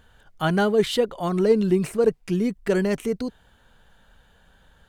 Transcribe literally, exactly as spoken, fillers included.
अनावश्यक online लिंक्सवर click करण्याचे तू